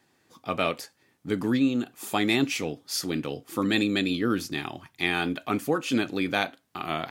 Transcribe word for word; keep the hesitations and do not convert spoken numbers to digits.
about the green financial swindle for many, many years now. And unfortunately, that uh,